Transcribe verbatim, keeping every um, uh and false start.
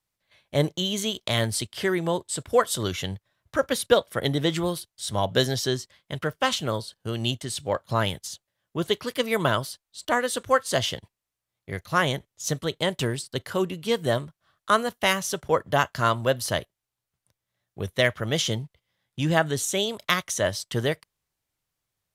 An easy and secure remote support solution purpose-built for individuals, small businesses, and professionals who need to support clients. With a click of your mouse, start a support session. Your client simply enters the code you give them on the fast support dot com website. With their permission, you have the same access to their